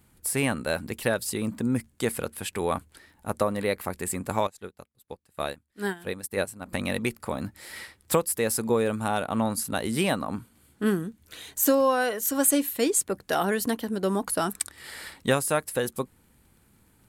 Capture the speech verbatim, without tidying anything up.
utseende. Det krävs ju inte mycket för att förstå att Daniel Ek faktiskt inte har slutat på Spotify Nej. för att investera sina pengar i bitcoin. Trots det så går ju de här annonserna igenom. Mm. Så, så vad säger Facebook då? Har du snackat med dem också? Jag har sökt Facebook